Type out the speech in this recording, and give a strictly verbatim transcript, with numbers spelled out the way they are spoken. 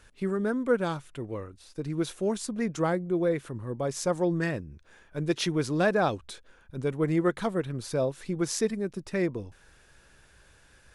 He remembered afterwards that he was forcibly dragged away from her by several men, and that she was led out, and that when he recovered himself he was sitting at the table.